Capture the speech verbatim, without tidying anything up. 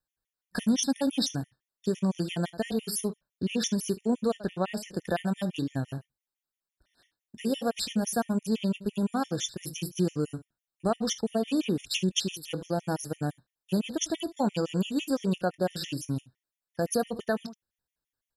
Конечно, конечно, кивнула я нотариусу, лишь на секунду отрываясь от экрана мобильного. Да я вообще на самом деле не понимала, что здесь делаю. Бабушку Валерию, в чью честь я была названа, я не то что не помнила, не видела никогда в жизни. Хотя бы потому,